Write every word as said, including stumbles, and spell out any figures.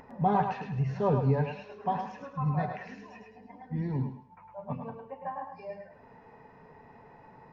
But the soldiers passed the next. You.